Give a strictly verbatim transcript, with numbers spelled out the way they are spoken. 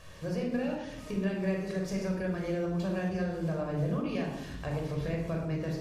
Desembre tindran gratis l'accés al Cremallera de Montserrat i al de la Vall de Núria. Aquest ofec permet